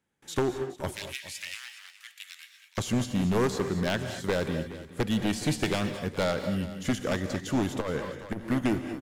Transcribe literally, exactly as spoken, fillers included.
stå og og synes, de er noget så bemærkelsesværdige, fordi det er sidste gang, at der i tysk arkitekturhistorie blev bygget